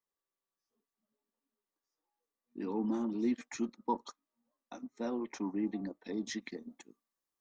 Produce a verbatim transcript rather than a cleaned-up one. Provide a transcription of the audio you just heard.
The old man leafed through the book, and fell to reading a page he came to.